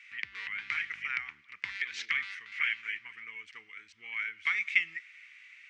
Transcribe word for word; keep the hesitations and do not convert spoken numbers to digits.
It rise. Bag of flour and a bucket of escaped from family, mother-in-laws, daughters, wives. Baking